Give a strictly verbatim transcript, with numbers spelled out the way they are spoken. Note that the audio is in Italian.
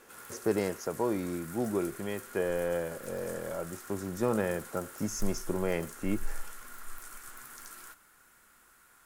esperienza. Poi Google ti mette eh, a disposizione tantissimi strumenti